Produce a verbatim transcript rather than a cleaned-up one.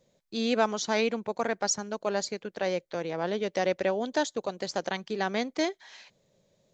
y vamos a ir un poco repasando cuál ha sido tu trayectoria, ¿vale? Yo te haré preguntas, tú contesta tranquilamente